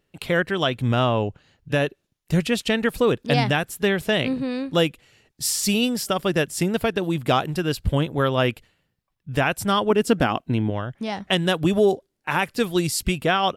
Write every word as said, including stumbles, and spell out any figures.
character like Mo that they're just gender fluid yeah. and that's their thing. Mm-hmm. Like seeing stuff like that, seeing the fact that we've gotten to this point where like that's not what it's about anymore. Yeah. And that we will actively speak out